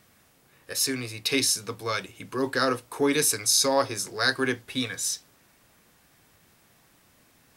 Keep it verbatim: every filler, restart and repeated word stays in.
As soon as he tasted the blood, he broke out of coitus and saw his lacerative penis.